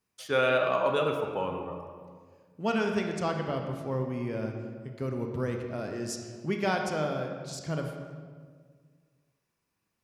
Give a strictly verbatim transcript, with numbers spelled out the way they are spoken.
uh, all the other football in the world. One other thing to talk about before we uh, go to a break uh, is we got uh, just kind of